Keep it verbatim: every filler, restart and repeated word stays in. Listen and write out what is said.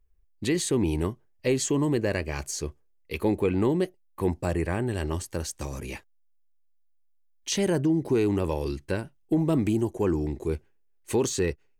Gelsomino è il suo nome da ragazzo e con quel nome comparirà nella nostra storia. C'era dunque una volta un bambino qualunque, forse